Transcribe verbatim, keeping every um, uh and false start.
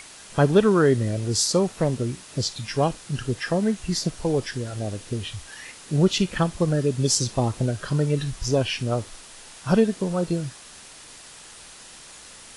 My literary man was so friendly as to drop into a charming piece of poetry on that occasion, in which he complimented Missus Bakken on coming into possession of—how did it go, my dear?